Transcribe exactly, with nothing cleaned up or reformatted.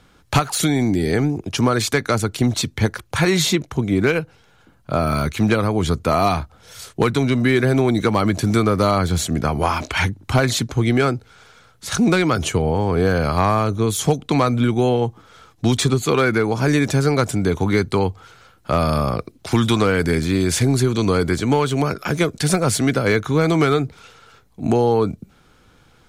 박순희님, 주말에 시댁 가서 김치 백팔십 포기를 아, 김장을 하고 오셨다. 월동 준비를 해놓으니까 마음이 든든하다 하셨습니다. 와, 백팔십 포기면 상당히 많죠. 예, 아, 그 속도 만들고 무채도 썰어야 되고 할 일이 태산 같은데 거기에 또 아, 굴도 넣어야 되지, 생새우도 넣어야 되지, 뭐 정말 하긴 태산 같습니다. 예, 그거 해놓으면은 뭐